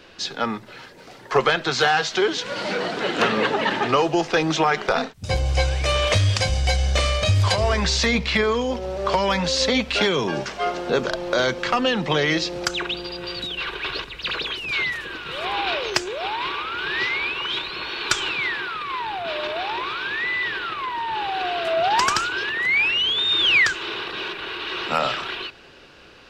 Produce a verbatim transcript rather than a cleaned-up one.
and prevent disasters and noble things like that. Calling C Q, calling C Q. Uh, uh, come in, please.